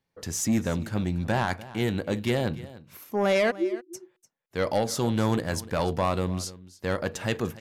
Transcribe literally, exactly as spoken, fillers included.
to see them coming back in again. Flares? They're also known as bell-bottoms. They're a type of